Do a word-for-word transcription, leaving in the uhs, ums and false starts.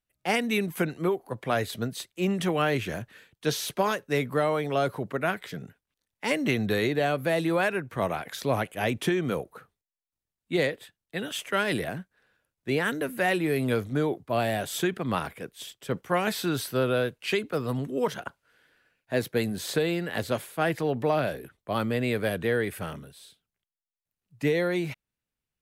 and infant milk replacements into Asia despite their growing local production, and indeed our value-added products like A two milk. Yet, in Australia, the undervaluing of milk by our supermarkets to prices that are cheaper than water has been seen as a fatal blow by many of our dairy farmers. Dairy